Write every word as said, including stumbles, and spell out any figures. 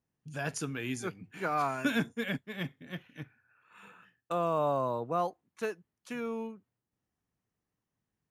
That's amazing. God. Oh, well, to to